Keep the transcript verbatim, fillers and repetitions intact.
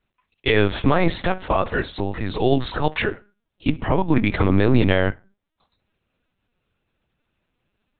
If my stepfather sold his old sculpture, he'd probably become a millionaire.